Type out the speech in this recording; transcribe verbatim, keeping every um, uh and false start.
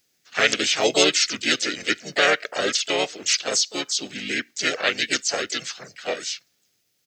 Heinrich Haubold studierte in Wittenberg, Altdorf und Straßburg sowie lebte einige Zeit in Frankreich.